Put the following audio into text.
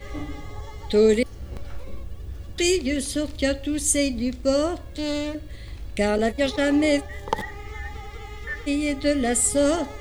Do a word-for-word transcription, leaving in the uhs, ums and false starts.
Tous les filles sortent à tousser du porte, car la Vierge jamais prié de la sorte.